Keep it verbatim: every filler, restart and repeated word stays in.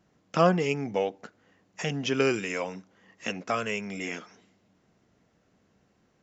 Tan Eng Bock, Angela Liong and Tan Eng Liang.